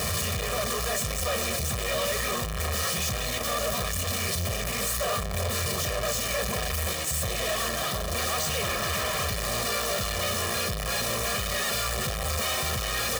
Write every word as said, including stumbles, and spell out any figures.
Теперь дошли свои сделай круг. Еще немного музыки и пистол. Уже почти как профессионал. Пошли!